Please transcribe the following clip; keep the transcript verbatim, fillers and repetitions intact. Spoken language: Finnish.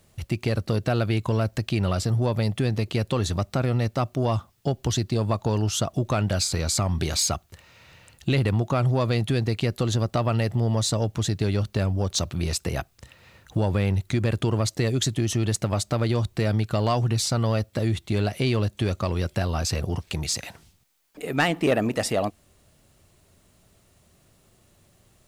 Lehti kertoi tällä viikolla, että kiinalaisen Huawein työntekijät olisivat tarjonneet apua opposition vakoilussa Ugandassa ja Sambiassa. Lehden mukaan Huawein työntekijät olisivat avanneet muun muassa oppositiojohtajan WhatsApp-viestejä. Huawein kyberturvasta ja yksityisyydestä vastaava johtaja Mika Lauhde sanoi, että yhtiöllä ei ole työkaluja tällaiseen urkkimiseen. Mä en tiedä, mitä siellä on